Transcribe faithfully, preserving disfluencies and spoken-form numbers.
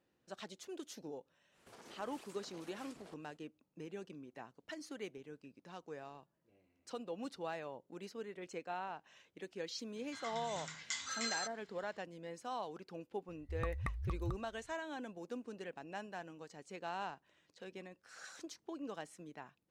같이 춤도 추고 바로 그것이 우리 한국 음악의 매력입니다. 그 판소리의 매력이기도 하고요. 전 너무 좋아요. 우리 소리를 제가 이렇게 열심히 해서 각 나라를 돌아다니면서 우리 동포분들 그리고 음악을 사랑하는 모든 분들을 만난다는 것 자체가 저에게는 큰 축복인 것 같습니다.